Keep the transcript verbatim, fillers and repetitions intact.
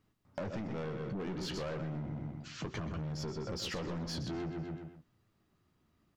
I think that what you're describing for companies that are struggling to do